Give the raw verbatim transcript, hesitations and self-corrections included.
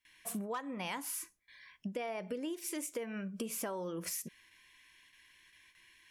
oneness, the belief system dissolves.